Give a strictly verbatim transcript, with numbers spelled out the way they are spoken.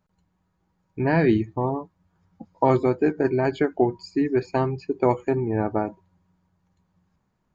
نری ها؟ آزاده به لج قدسی به سمت داخل میرود